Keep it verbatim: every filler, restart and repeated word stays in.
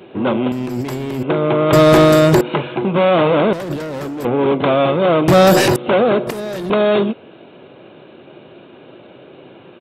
నమ్మినా వారముగా సకల